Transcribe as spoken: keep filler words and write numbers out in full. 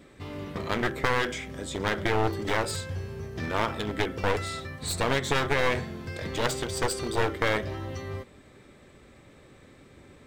Undercarriage, as you might be able to guess, not in a good place. Stomach's okay, digestive system's okay.